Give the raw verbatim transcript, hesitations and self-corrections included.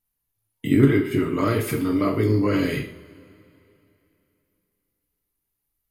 You lived your life in a loving way.